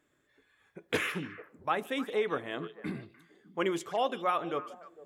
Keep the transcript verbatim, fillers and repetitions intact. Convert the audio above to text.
By faith, Abraham, when he was called to go out into a